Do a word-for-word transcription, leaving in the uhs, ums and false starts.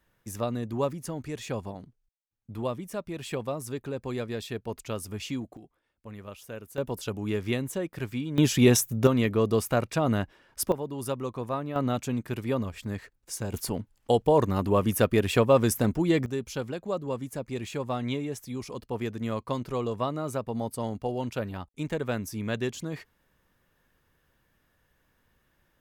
zwany dławicą piersiową. Dławica piersiowa zwykle pojawia się podczas wysiłku, ponieważ serce potrzebuje więcej krwi niż jest do niego dostarczane z powodu zablokowania naczyń krwionośnych w sercu. Oporna dławica piersiowa występuje, gdy przewlekła dławica piersiowa nie jest już odpowiednio kontrolowana za pomocą połączenia interwencji medycznych